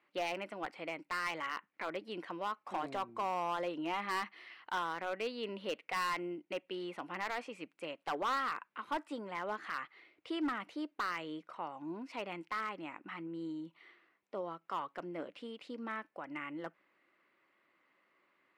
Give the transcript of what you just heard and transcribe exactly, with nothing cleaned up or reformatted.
แย้งในจังหวัดชายแดนใต้ละเราได้ยินคำว่าขจก.อะไรอย่างเงี้ยฮะเอ่อเราได้ยินเหตุการณ์ในปีสองพันห้าร้อยสี่สิบเจ็ดแต่ว่าเอาข้อจริงแล้วอะค่ะที่มาที่ไปของชายแดนใต้เนี่ยมันมีตัวก่อกำเนิดที่ที่มากกว่านั้นแล้ว